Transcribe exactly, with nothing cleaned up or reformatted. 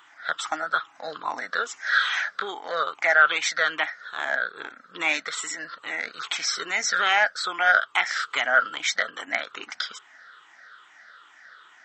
həbsxanada olmalıydınız. Bu ə, qərarı eşidəndə ə, nə idi sizin ə, ilk hissiniz və sonra əf qərarını eşidəndə nə idi ilk hissiniz?